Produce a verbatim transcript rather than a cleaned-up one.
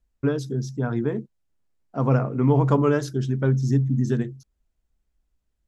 ce qui arrivait. Ah voilà, le mot rocambolesque, je ne l'ai pas utilisé depuis des années.